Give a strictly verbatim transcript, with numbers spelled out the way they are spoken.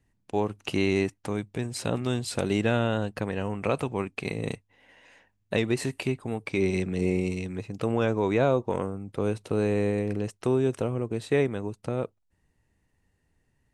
porque estoy pensando en salir a caminar un rato porque hay veces que como que me, me siento muy agobiado con todo esto del estudio, el trabajo, lo que sea, y me gusta